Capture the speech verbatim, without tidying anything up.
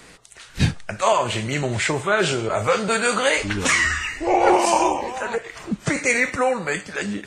Attends, j'ai mis mon chauffage à vingt-deux degrés. Oh, il a pété les plombs, le mec, il a dit.